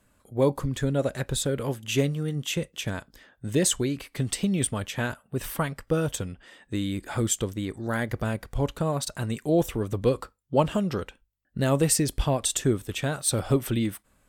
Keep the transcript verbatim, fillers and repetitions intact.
Welcome to another episode of Genuine Chit Chat. This week continues my chat with Frank Burton, the host of the Ragbag podcast and the author of the book one hundred. Now this is part two of the chat, so hopefully you've